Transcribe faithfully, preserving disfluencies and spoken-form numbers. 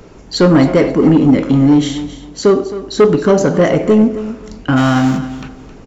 So my dad put me in the English. So so because of that, I think um,